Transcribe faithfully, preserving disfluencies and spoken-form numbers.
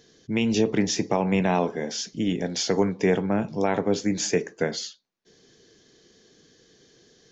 Menja principalment algues i, en segon terme, larves d'insectes.